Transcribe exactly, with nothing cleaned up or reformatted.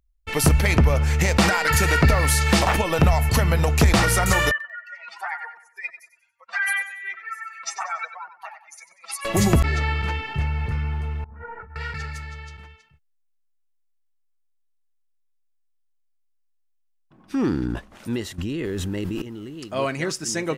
It's a paper, hypnotic to the thirst. I'm pulling off criminal capers. I know the we move. Hmm. Miss Gears may be in league. Oh, and here's the single